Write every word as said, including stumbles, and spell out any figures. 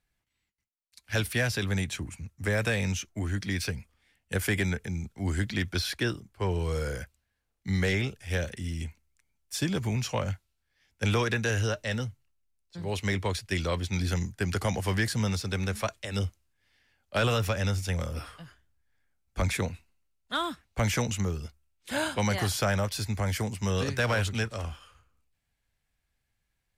halvfjerds elleve ni tusind. Hverdagens uhyggelige ting. Jeg fik en, en uhyggelig besked på øh, mail her i tidligere på ugen, tror jeg. Den lå i den, der hedder andet. Så mm. vores mailbox er delt op i sådan ligesom dem, der kommer fra virksomheden, og så dem, der fra andet. Og allerede fra andet, så tænker man, øh, pension. Oh. Pensionsmøde. Hvor man ja. kunne signe op til sådan en pensionsmøde. Og der var jeg sådan lidt, åh.